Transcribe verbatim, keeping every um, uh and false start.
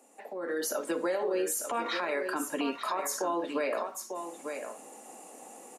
Headquarters of the railway spot hire company Cotswold Rail.